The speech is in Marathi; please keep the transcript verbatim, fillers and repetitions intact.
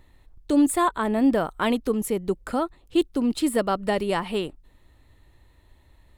तुमचा आनंद आणि तुमचे दुःख ही तुमची जबाबदारी आहे.